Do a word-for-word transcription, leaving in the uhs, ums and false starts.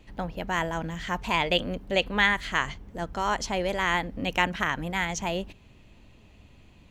โรงพยาบาลเรานะคะแผลเล็กเล็กมากค่ะแล้วก็ใช้เวลาในการผ่าไม่นานใช้